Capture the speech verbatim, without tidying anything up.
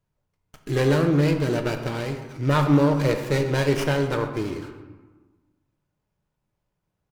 Le lendemain de la bataille, Marmont est fait maréchal d'Empire.